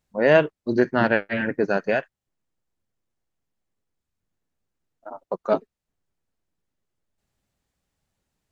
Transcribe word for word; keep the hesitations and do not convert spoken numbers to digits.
वो यार उदित नारायण के साथ यार। हाँ, पक्का।